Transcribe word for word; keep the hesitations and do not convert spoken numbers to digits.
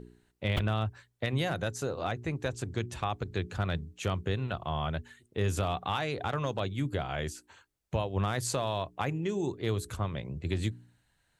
And uh, and yeah, that's a, I think that's a good topic to kind of jump in on. Is uh, I I don't know about you guys, but when I saw, I knew it was coming because you